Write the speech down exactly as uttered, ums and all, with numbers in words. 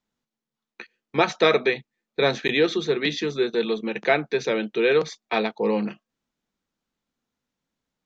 Más tarde, transfirió sus servicios desde los mercantes aventureros a la corona.